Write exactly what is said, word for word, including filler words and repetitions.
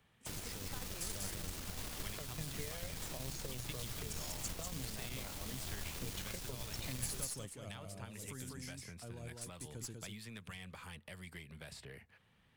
When it comes to also and stuff like uh, now it's time to take those investments to the next level by using the brand behind every great investor.